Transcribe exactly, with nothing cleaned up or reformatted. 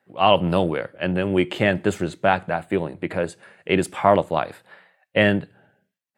out of nowhere. And then we can't disrespect that feeling because it is part of life. And